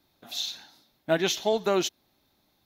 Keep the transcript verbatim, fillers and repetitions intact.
Now just hold those